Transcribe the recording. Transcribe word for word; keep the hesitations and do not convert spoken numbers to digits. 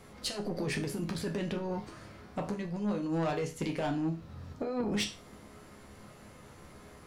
Ce au cocoșurile? Sunt puse pentru a pune gunoi, nu? Ale strica, nu? Uh,